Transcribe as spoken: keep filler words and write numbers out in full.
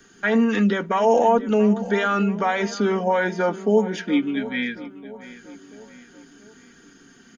Allein in der Bauordnung wären weiße Häuser vorgeschrieben gewesen.